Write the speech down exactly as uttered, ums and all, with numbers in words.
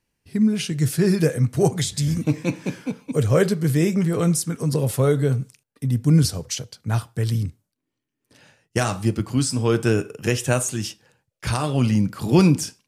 himmlische Gefilde emporgestiegen. Und heute bewegen wir uns mit unserer Folge in die Bundeshauptstadt, nach Berlin. Ja, wir begrüßen heute recht herzlich Caroline Grund.